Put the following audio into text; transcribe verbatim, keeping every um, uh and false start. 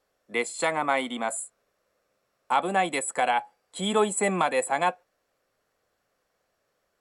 列車が参ります。危ないですから黄色い線まで下がって